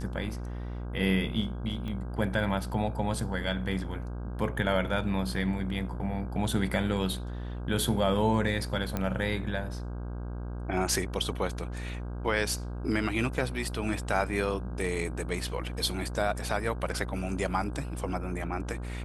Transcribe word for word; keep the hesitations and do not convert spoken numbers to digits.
este país. Eh, y, y, y cuéntame más cómo, cómo se juega el béisbol, porque la verdad no sé muy bien cómo, cómo se ubican los, los jugadores, cuáles son las reglas. Ah, sí, por supuesto. Pues me imagino que has visto un estadio de, de béisbol. Es un esta- estadio, parece como un diamante, en forma de un diamante.